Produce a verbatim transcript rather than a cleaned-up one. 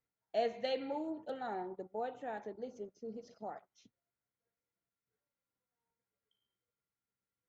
As they moved along, the boy tried to listen to his heart.